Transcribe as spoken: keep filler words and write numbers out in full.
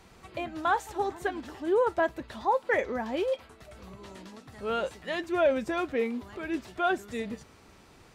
It must hold some clue about the culprit, right? Well, that's what I was hoping, but it's busted.